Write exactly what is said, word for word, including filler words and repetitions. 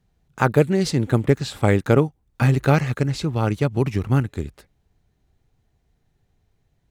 اگر نہٕ أسۍ انکم ٹیکس فایل کرو، اہلکار ہیکن اسہ واریاہ بوٚڑ جرمانہٕ کٔرتھ۔